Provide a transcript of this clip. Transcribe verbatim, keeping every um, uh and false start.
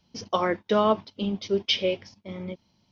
are dubbed into Czech and